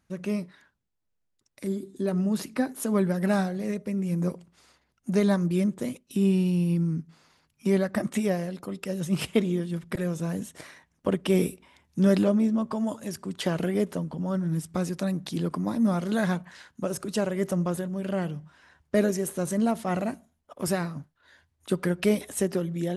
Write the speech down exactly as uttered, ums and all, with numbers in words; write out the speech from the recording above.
O sea que el- la música se vuelve agradable dependiendo del ambiente y, y de la cantidad de alcohol que hayas ingerido, yo creo, ¿sabes? Porque no es lo mismo como escuchar reggaetón como en un espacio tranquilo, como, ay, me va a relajar, voy a escuchar reggaetón, va a ser muy raro. Pero si estás en la farra, o sea, yo creo que se te olvida